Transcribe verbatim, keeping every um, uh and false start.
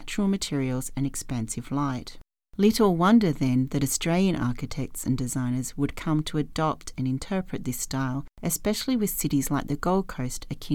natural materials and expansive light. Little wonder then that Australian architects and designers would come to adopt and interpret this style, especially with cities like the Gold Coast akin